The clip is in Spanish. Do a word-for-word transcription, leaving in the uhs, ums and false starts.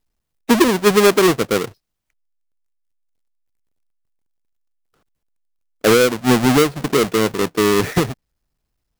¿Qué significa matar a los raperos? A ver, me olvidé un poco del tema, pero te...